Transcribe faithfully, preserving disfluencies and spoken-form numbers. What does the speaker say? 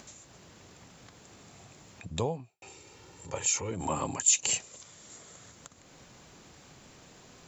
дом большой мамочки.